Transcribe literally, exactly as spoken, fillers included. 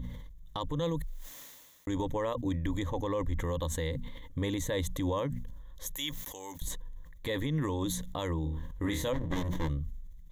আপোনালোকে কৰিব পৰা উদ্যোগীসকলৰ ভিতৰত আছে Melissa Stewart, Steve Forbes, Kevin ৰোজ আৰু ৰিচাৰ্ড ব্ৰুনসন।